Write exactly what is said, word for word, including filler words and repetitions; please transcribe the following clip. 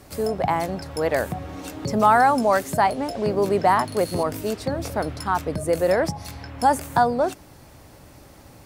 YouTube and Twitter. Tomorrow, more excitement. We will be back with more features from top exhibitors, plus a look